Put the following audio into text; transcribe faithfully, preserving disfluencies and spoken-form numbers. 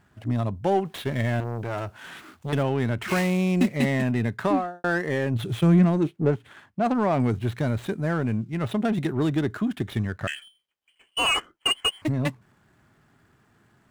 to me on a boat and, uh, you know, in a train and in a car. And so, you know, there's, there's nothing wrong with just kind of sitting there and, and, you know, sometimes you get really good acoustics in your car. You know?